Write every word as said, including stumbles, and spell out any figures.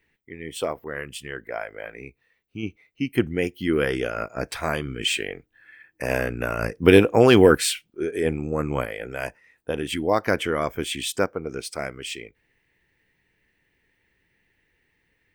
your new software engineer guy, man. He he he could make you a uh, a time machine, and uh, but it only works in one way, and that that is you walk out your office, you step into this time machine.